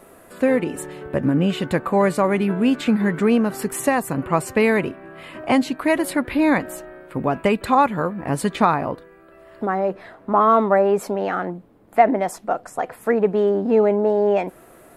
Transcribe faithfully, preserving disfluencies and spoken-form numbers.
thirties, but Monisha Thakor is already reaching her dream of success and prosperity. And she credits her parents for what they taught her as a child. My mom raised me on feminist books like Free to Be, You and Me, and